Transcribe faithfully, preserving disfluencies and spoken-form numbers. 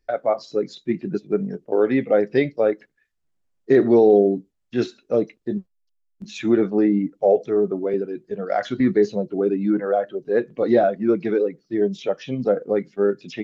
at Bots to like speak to this with any authority, but I think like it will just like intuitively alter the way that it interacts with you based on like the way that you interact with it. But yeah, if you like give it like clear instructions, I, like for it to